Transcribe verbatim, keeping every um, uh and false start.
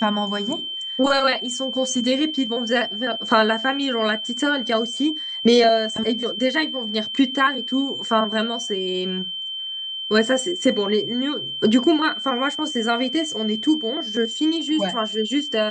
pas m'envoyer? Ouais, ouais, ils sont considérés, puis ils vont venir- enfin, la famille, genre la petite sœur, elle vient aussi, mais euh, ça- ils vont- déjà, ils vont venir plus tard et tout, enfin, vraiment, c'est, ouais, ça, c'est c'est bon. Les, nous- du coup, moi, enfin, moi, je pense que les invités, on est tout bon, je finis juste, Ouais. enfin, je vais juste, euh,